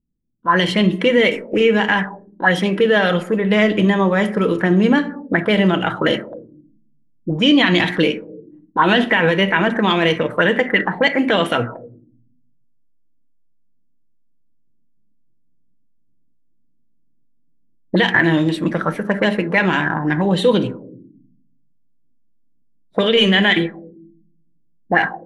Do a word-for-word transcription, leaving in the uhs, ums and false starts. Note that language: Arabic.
علشان كده ايه بقى، علشان كده رسول الله قال انما بعثت لاتمم مكارم الاخلاق. الدين يعني اخلاق. عملت عبادات، عملت معاملات وصلتك للاخلاق، انت وصلت. لا انا مش متخصصه فيها في الجامعه، انا هو شغلي. شغلي ان انا ايه. لا